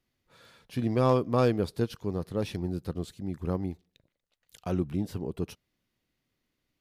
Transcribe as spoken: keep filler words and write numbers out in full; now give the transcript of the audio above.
czyli małe, małe miasteczko na trasie między Tarnowskimi Górami a Lublińcem, otoczone